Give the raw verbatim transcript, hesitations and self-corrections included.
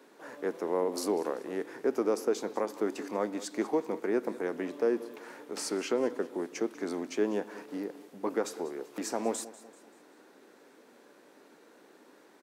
этого взора. И это достаточно простой технологический ход, но при этом приобретает совершенно какое-то четкое звучание и богословие. И само